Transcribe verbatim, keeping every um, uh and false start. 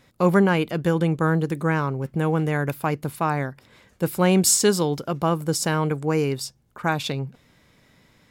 Overnight, a building burned to the ground with no one there to fight the fire. The flames sizzled above the sound of waves crashing.